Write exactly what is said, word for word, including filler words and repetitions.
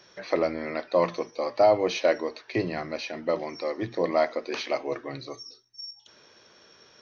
Megfelelőnek tartotta a távolságot, kényelmesen bevonta a vitorlákat és lehorgonyzott.